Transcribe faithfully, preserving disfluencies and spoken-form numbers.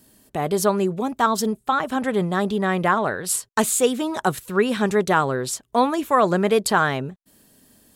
bed is only one thousand five hundred ninety-nine dollars, a saving of three hundred dollars, only for a limited time.